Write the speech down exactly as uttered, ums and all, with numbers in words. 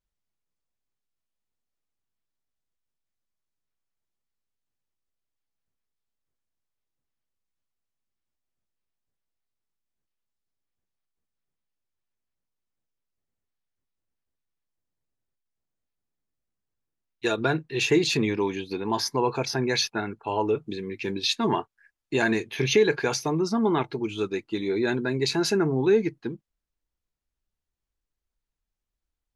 Ya ben e, şey için euro ucuz dedim. Aslında bakarsan gerçekten hani pahalı bizim ülkemiz için ama yani Türkiye ile kıyaslandığı zaman artık ucuza denk geliyor. Yani ben geçen sene Muğla'ya gittim.